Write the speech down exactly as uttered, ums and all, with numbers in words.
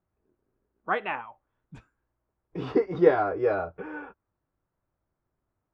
Right now. yeah, yeah.